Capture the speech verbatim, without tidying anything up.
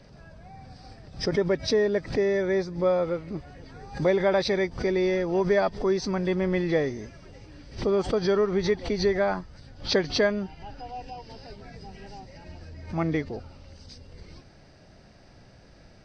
छोटे बच्चे लगते रेस बैलगाड़ा शर्यत के लिए, वो भी आपको इस मंडी में मिल जाएगी। तो दोस्तों जरूर विजिट कीजिएगा चड़चन मंडी को।